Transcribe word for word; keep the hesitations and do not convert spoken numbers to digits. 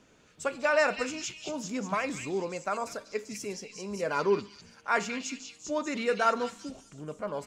Só que, galera, pra gente conseguir mais ouro, aumentar nossa eficiência em minerar ouro, a gente poderia dar uma fortuna pra nós.